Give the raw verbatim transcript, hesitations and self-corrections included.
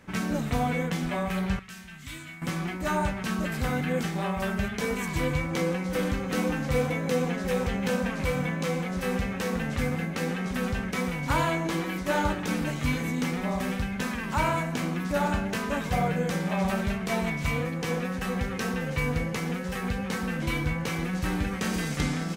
The harder part, you got the kinder heart in this dream. I've got the easy part, I've got the harder part in that dream.